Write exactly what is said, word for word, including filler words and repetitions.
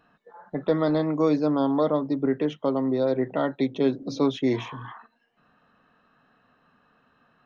Atamanengo is a member of the British Columbia Retired Teachers Association.